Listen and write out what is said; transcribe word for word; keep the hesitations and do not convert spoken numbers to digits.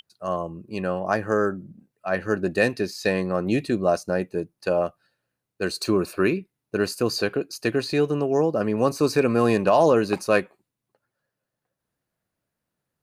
Um, you know, I heard I heard the dentist saying on YouTube last night that uh, there's two or three that are still sticker, sticker sealed in the world. I mean, once those hit a million dollars, it's like